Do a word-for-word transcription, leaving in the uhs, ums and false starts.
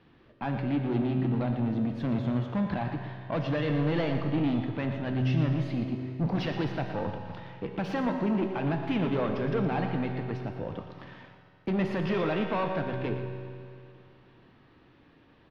Anche lì due nick durante un'esibizione si sono scontrati. Oggi daremo un elenco di link, penso una decina di siti, in cui c'è questa foto. E passiamo quindi al mattino di oggi, al giornale che mette questa foto. Il Messaggero la riporta perché